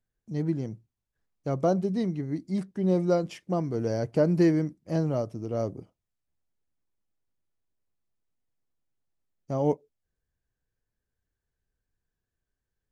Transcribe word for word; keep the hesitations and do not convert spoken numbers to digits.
Ne bileyim. Ya ben dediğim gibi ilk gün evden çıkmam böyle ya. Kendi evim en rahatıdır abi. Ya o